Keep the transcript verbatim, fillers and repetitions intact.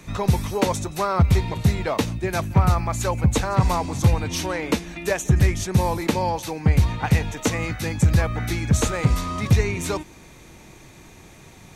Come across the rhyme, kick my feet up. Then I find myself in time, I was on a train. Destination Marley Marl's domain. I entertain, things will never be the same. D Js of